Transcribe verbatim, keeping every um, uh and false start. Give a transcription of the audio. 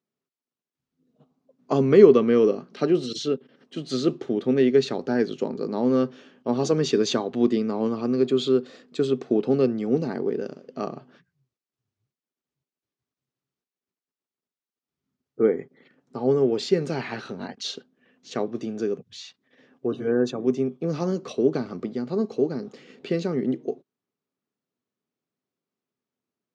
啊，没有的没有的，它就只是就只是普通的一个小袋子装着，然后呢，然后它上面写的小布丁，然后呢，它那个就是就是普通的牛奶味的，呃，对。然后呢，我现在还很爱吃小布丁这个东西。我觉得小布丁，因为它那个口感很不一样，它的口感偏向于你我